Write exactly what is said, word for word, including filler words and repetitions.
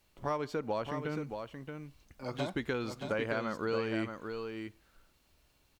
Probably said Washington. Probably said Washington. Okay. Just because okay. they, because haven't really, they haven't really